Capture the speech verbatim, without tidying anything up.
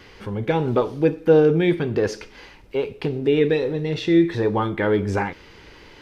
from a gun. But with the movement disc, it can be a bit of an issue because it won't go exact.